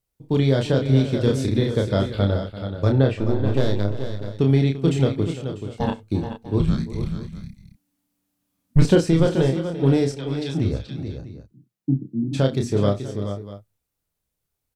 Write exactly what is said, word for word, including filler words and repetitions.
पूरी आशा थी कि जब सिगरेट का कारखाना बनना शुरू हो जाएगा तो मेरी कुछ ना कुछ तरक्की हो जाएगी। मिस्टर सेवक ने उन्हें इसका वचन दिया। इच्छा के सिवा